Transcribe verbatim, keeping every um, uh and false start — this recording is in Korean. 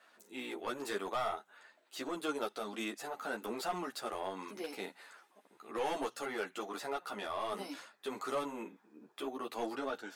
이 원재료가 기본적인 어떤 우리 생각하는 농산물처럼 네. 이렇게 러 머터리얼 쪽으로 생각하면 네. 좀 그런 쪽으로 더 우려가 될